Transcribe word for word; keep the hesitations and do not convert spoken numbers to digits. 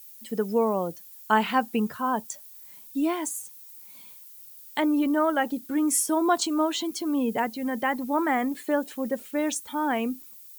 to the world. I have been caught. Yes. And, you know, like it brings so much emotion to me that, you know, that woman felt for the first time